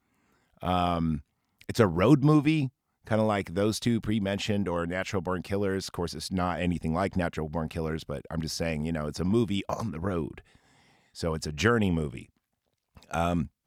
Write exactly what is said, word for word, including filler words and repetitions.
Um, it's a road movie, kind of like those two pre-mentioned or Natural Born Killers. Of course, it's not anything like Natural Born Killers, but I'm just saying, you know, it's a movie on the road. So it's a journey movie. Um,